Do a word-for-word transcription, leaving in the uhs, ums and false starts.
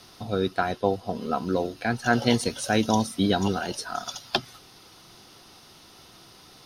我去大埔紅林路間餐廳食西多士飲奶茶